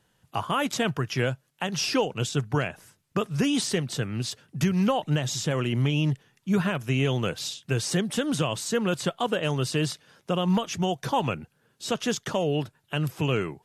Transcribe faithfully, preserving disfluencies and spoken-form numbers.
a high temperature and shortness of breath. But these symptoms do not necessarily mean you have the illness. The symptoms are similar to other illnesses that are much more common, such as cold and flu.